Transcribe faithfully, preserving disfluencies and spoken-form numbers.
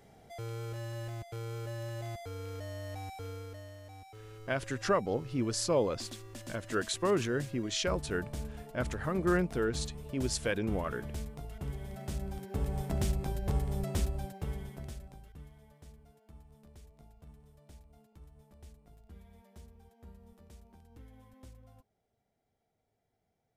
After trouble, he was solaced. After exposure, he was sheltered. After hunger and thirst, he was fed and watered.